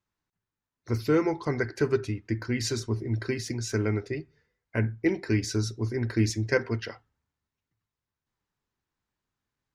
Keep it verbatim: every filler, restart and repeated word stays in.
The thermal conductivity decreases with increasing salinity and increases with increasing temperature.